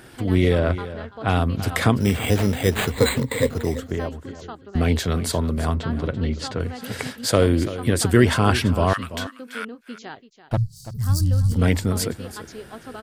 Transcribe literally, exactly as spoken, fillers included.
where um, the company hasn't had sufficient capital to be able to do maintenance on the mountain that it needs to. So, you know, it's a very harsh environment. Maintenance